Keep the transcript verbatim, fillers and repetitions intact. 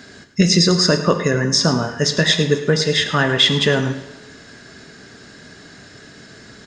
It is also popular in summer, especially with British, Irish and German.